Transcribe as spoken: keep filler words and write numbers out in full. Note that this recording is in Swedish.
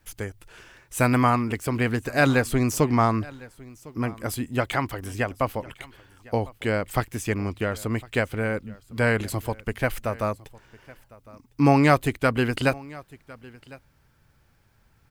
Sen när man liksom blev lite äldre så insåg man, men alltså jag kan faktiskt hjälpa folk. Och eh, faktiskt genom att göra så mycket, för det, det har jag liksom fått bekräftat att många tyckte det har blivit lätt